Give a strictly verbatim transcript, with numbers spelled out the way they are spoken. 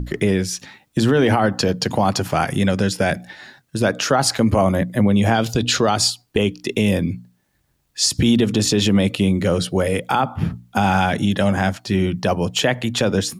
is is really hard to to quantify. You know, there's that there's that trust component, and when you have the trust baked in, speed of decision making goes way up. Uh, you don't have to double check each other's